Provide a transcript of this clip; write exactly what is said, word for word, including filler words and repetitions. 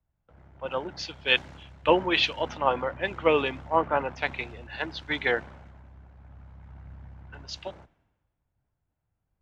By the looks of it, Bone Whistle, Ottenheimer and Grolim are gone attacking and hence Grigir. And the spot